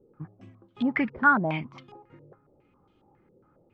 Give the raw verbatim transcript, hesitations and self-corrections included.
You could comment.